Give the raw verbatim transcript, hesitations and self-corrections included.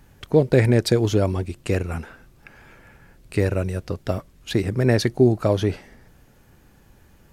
kun on tehneet se useammankin kerran, kerran ja tota, siihen menee se kuukausi